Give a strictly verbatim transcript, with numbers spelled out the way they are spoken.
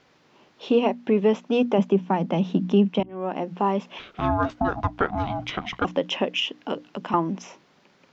He had previously testified that he gave general advice and was not the person in charge of the church accounts.